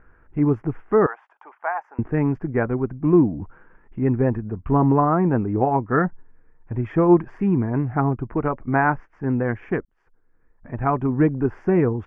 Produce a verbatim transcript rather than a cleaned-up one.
He was the first to fasten things together with glue. He invented the plumb line and the auger, and he showed seamen how to put up masts in their ships, and how to rig the sails